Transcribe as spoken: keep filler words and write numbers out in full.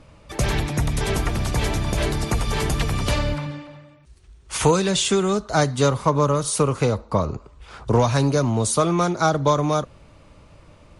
Foyla shurut ajjar xabarat surxi yaqqal. Rohanga musulmon ar bormar